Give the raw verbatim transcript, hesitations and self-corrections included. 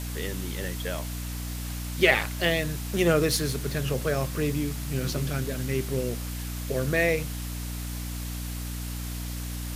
in the N H L. Yeah, and, you know, this is a potential playoff preview, you know, sometime down in April or May.